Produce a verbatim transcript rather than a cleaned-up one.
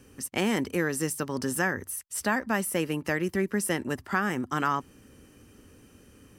and irresistible desserts. Start by saving thirty-three percent with Prime on all